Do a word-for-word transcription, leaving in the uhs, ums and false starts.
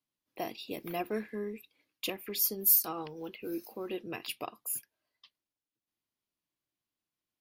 that he had never heard Jefferson's song when he recorded Matchbox.